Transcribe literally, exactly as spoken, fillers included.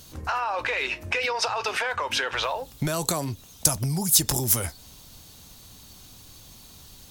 Ah, oké. Okay. Ken je onze autoverkoopservice al? Melkan, dat moet je proeven.